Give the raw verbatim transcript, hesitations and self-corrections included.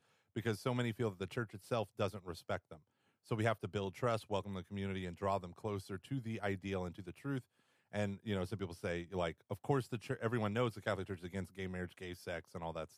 because so many feel that the church itself doesn't respect them. So we have to build trust, welcome the community, and draw them closer to the ideal and to the truth. And, you know, some people say, like, of course, the church, everyone knows the Catholic Church is against gay marriage, gay sex, and all that stuff.